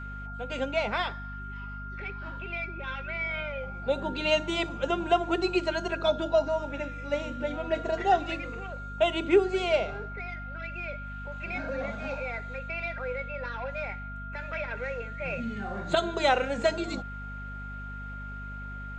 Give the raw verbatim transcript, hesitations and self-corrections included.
Nang kay khangge ha kai ku kilen yame noi ku kilen di adum lam khudi ki chala da kau thu kau thu bi lei lei bam lei tra da ji hey refugee noi gi ku kilen oi ra di eh mai te len oi ra di lao ne sang ba ya ra yin se sang ba ya ra sang gi